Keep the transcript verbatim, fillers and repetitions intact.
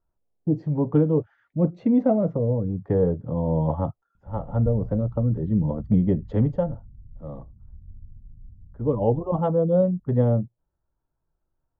그치. 뭐 그래도 뭐 취미 삼아서 이렇게 어 하 하 한다고 생각하면 되지 뭐. 이게 재밌잖아. 어. 그걸 업으로 하면은 그냥